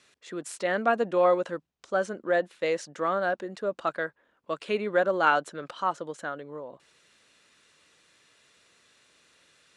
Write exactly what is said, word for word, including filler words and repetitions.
She would stand by the door with her pleasant red face drawn up into a pucker while Katie read aloud some impossible-sounding rule.